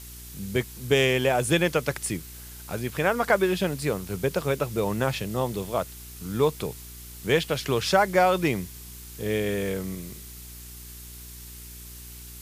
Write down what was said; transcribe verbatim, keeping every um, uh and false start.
בלאזן את התקציב. אז מבחינת מכבי ראשון לציון, ובטח ובטח בעונה של נועם דוברת, לא טוב. ויש לה שלושה גארדים,